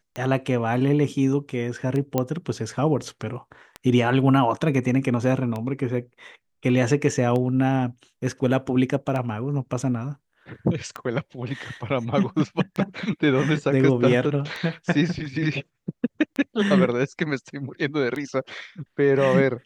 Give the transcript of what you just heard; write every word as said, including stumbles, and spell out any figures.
a la que va el elegido, que es Harry Potter, pues es Hogwarts, pero iría a alguna otra que tiene que no sea de renombre, que sea, que le hace que sea una escuela pública para magos, no pasa nada. Escuela pública para magos, vato. ¿De dónde De sacas tanto? gobierno. Sí, sí, sí. La verdad es que me estoy muriendo de risa. Pero a ver,